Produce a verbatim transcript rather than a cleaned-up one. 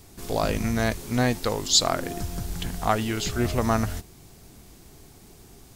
apply na NATO side. I use Rifleman